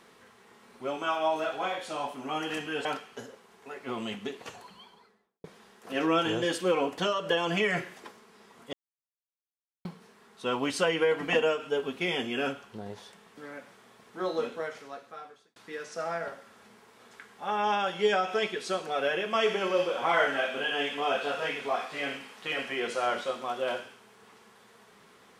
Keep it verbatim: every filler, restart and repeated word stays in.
We'll melt all that wax off and run it in this. Let go of me a bit. It'll run yes. in this little tub down here. So we save every bit up that we can, you know. Nice. Right. Real low pressure, like five or six P S I, or? Uh, yeah, I think it's something like that. It may be a little bit higher than that, but it ain't much. I think it's like ten, ten P S I or something like that.